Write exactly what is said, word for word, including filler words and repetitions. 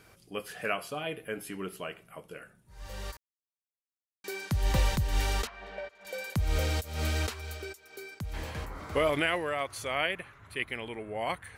let's head outside and see what it's like out there. Well, now we're outside taking a little walk.